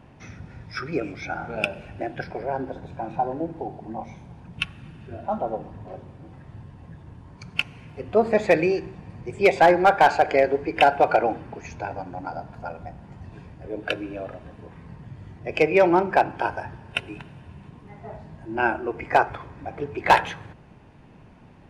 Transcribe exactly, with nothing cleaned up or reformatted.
Subíamos a... Mentres que os grandes descansaban un pouco, nós andábamos. Entonces, ali, dicías, hai unha casa que é do Picato a Carón, que está abandonada totalmente. Había un camiño ao redor. E que había unha encantada ali, na, no Picato, naquele Picacho.